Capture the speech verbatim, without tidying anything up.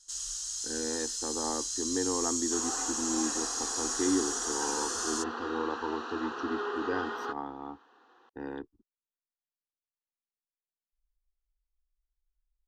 È stata più o meno l'ambito di studi che ho fatto anche io, perché ho frequentato la facoltà di giurisprudenza. eh,